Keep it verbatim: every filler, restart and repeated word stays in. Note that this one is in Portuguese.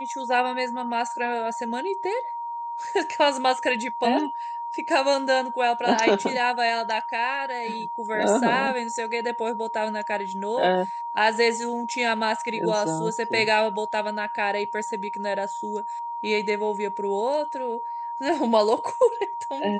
gente usava a mesma máscara a semana inteira. Aquelas máscaras de pano. É. Ficava andando com ela pra lá. Aí tirava ela da cara e conversava, uhum. e não sei o que, depois botava na cara de novo. É. Às vezes um tinha a máscara igual Exato. a sua, você pegava, botava na cara e percebia que não era a sua, e aí devolvia pro outro. Uma loucura. Então, é.